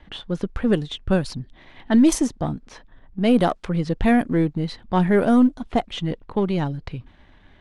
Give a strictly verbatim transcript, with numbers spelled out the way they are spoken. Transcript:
was a privileged person, and Missus Bunce made up for his apparent rudeness by her own affectionate cordiality.